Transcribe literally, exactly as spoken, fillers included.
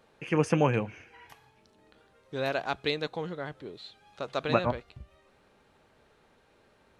É que você morreu. Galera, aprenda como jogar Harpioso. Tá, tá aprendendo, Peck?